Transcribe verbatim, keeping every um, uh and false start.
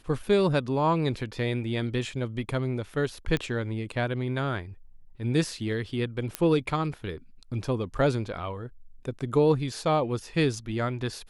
for Phil had long entertained the ambition of becoming the first pitcher on the Academy Nine, and this year he had been fully confident, until the present hour, that the goal he sought was his beyond dispute.